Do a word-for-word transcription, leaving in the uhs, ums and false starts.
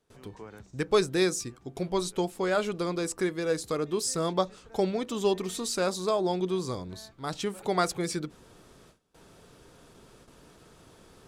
Depois desse, o compositor foi ajudando a escrever a história do samba com muitos outros sucessos ao longo dos anos. Martinho ficou mais conhecido